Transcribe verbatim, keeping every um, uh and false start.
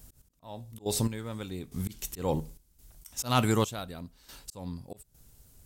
ja, då som nu en väldigt viktig roll. Sen hade vi då kedjan som